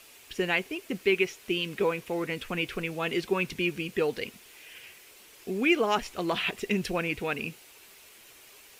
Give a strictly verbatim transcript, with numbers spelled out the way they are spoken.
and I think the biggest theme going forward in twenty twenty-one is going to be rebuilding. We lost a lot in twenty twenty.